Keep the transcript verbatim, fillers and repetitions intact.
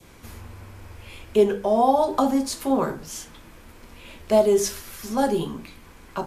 in all of its forms that is flooding a